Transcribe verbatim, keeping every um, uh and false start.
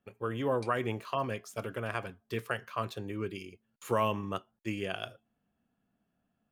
where you are writing comics that are going to have a different continuity from the uh,